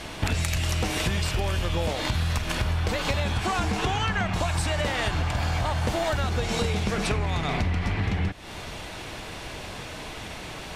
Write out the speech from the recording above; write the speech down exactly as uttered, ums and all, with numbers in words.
He's scoring a goal. Taken in front, Marner puts it in. A four nothing lead for Toronto.